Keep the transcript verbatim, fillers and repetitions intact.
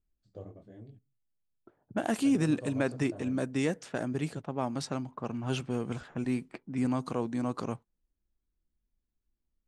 الدرجة، فاهمني؟ ما اكيد يعني ال- متوقع مثلا المادي تعمل. الماديات في امريكا طبعا مثلا ما قارنهاش ب- بالخليج، دي نقرة ودي نقرة.